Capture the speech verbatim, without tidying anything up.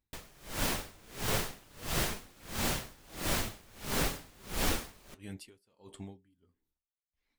Orientierte Automobile.